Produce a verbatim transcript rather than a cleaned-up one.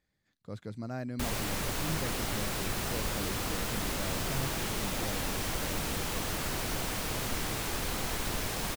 Koska jos mä näin ymmärsin, että